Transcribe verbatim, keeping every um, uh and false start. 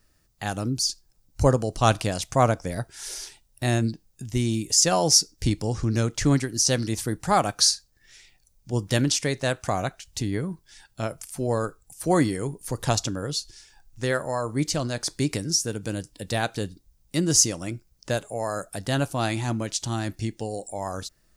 Adams portable podcast product there. And the sales people who know two hundred seventy-three products will demonstrate that product to you uh, for for you, for customers. There are RetailNext beacons that have been a- adapted in the ceiling that are identifying how much time people are